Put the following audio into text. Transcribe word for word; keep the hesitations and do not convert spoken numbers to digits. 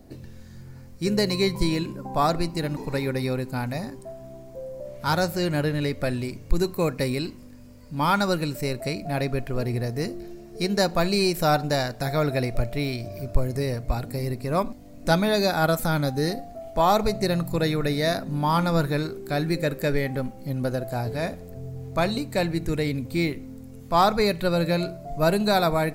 இந்த நிகழ்ச்சியில் பார்வைத்திறன் குறையுடையோருக்கான அரசு நடுநிலைப்பள்ளி புதுக்கோட்டையில் மாணவர்கள் சேர்க்கை நடைபெற்று வருகிறது. இந்த பள்ளியை சார்ந்த தகவல்களை பற்றி இப்பொழுது பார்க்க இருக்கிறோம். தமிழக அரசானது பார்வைத்திறன் குறையுடைய மாணவர்கள் கல்வி கற்க வேண்டும் என்பதற்காக பள்ளி கல்வித்துறையின் கீழ் பார்வையற்றவர்கள் வருங்கால வாழ்க்கை